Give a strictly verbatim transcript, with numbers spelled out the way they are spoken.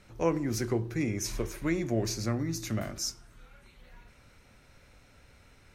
a musical piece for three voices or instruments.